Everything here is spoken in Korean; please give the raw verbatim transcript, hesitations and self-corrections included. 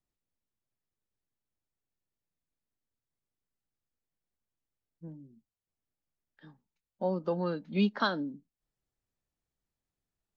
음. 어, 너무 유익한,